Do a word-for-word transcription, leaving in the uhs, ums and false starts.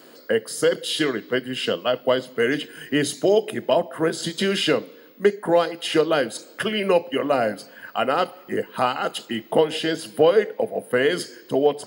except she repent, you shall likewise perish. He spoke about restitution. Make right your lives, clean up your lives, and have a heart, a conscience void of offense towards